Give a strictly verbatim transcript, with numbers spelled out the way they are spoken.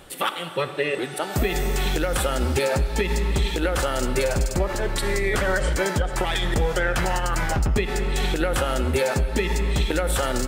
Fucking party with some pin killers and their pin killers and their what the tears they just crying for their mom. Pin killers and their pin killers and